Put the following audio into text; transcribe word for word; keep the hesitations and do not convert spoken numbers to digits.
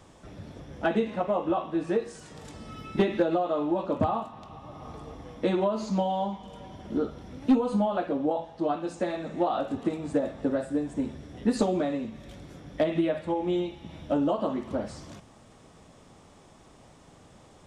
I did a couple of blog visits, did a lot of walkabout. It was more, it was more like a walk to understand what are the things that the residents need. There's so many, and they have told me a lot of requests.